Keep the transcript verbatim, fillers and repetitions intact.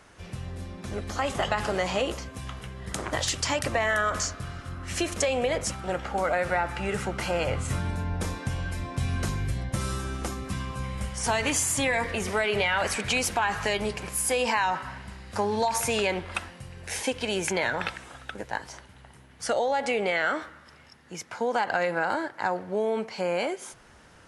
I'm going to place that back on the heat. That should take about fifteen minutes. I'm going to pour it over our beautiful pears. So this syrup is ready now. It's reduced by a third, and you can see how glossy and thick it is now. Look at that. So all I do now is pour that over our warm pears.